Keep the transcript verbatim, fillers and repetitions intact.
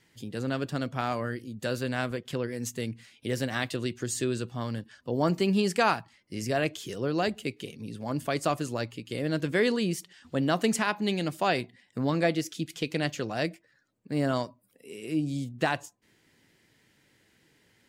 He doesn't have a ton of power. He doesn't have a killer instinct. He doesn't actively pursue his opponent. But one thing he's got, he's got a killer leg kick game. He's won fights off his leg kick game. And at the very least, when nothing's happening in a fight and one guy just keeps kicking at your leg, you know, that's